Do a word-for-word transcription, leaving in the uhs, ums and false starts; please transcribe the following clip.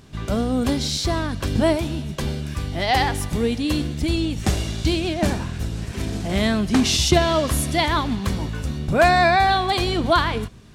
Oh, the shark, babe, has pretty teeth, dear, and he shows them pearly white.